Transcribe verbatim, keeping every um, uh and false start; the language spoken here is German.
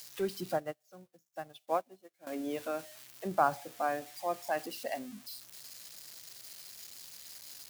Durch die Verletzung ist seine sportliche Karriere im Basketball vorzeitig beendet.